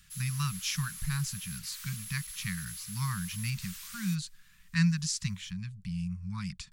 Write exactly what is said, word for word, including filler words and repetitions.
They loved short passages, good deck chairs, large native crews, and the distinction of being white.